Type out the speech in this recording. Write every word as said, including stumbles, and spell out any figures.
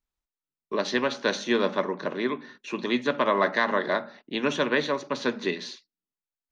La seva estació de ferrocarril s'utilitza per a la càrrega i no serveix als passatgers.